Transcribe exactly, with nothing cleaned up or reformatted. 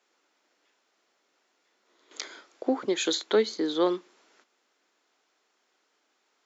кухня шестой сезон